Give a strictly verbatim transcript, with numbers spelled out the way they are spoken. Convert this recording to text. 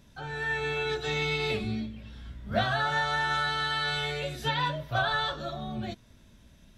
Rise and follow me.